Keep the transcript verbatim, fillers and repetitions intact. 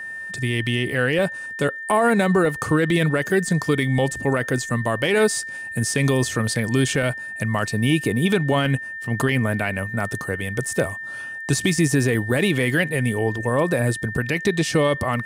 to the A B A area. There are a number of Caribbean records, including multiple records from Barbados and singles from Saint Lucia and Martinique, and even one from Greenland. I know, not the Caribbean, but still. The species is a ready vagrant in the Old World and has been predicted to show up on